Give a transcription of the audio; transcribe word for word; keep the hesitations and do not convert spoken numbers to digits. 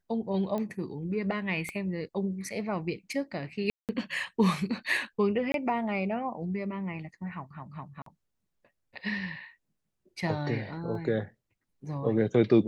ông uống ông thử uống bia ba ngày xem rồi ông sẽ vào viện trước cả khi uống uống được hết ba ngày đó. Uống bia ba ngày là thôi hỏng hỏng hỏng hỏng. Ok, Trời ok, ơi. ok, Rồi thôi tôi